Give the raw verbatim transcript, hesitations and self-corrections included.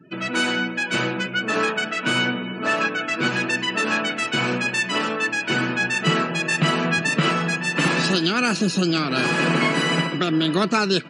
Senyores i senyores, benvingut a Discurs